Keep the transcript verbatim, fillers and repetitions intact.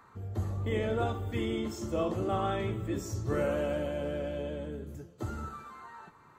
Here the feast of life is spread.